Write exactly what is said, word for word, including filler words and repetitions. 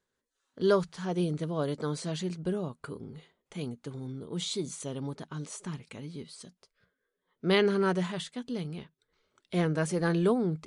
Lot hade inte varit någon särskilt bra kung, tänkte hon och kisade mot det allt starkare ljuset. Men han hade härskat länge, ända sedan långt